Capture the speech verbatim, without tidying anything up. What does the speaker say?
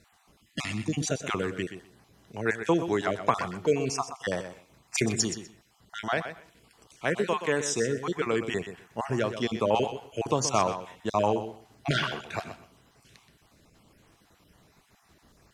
辦公室嘅裏邊，我哋都會有辦公室嘅政治，係咪？喺呢個嘅社會嘅裏邊，我哋又見到好多時候有矛盾。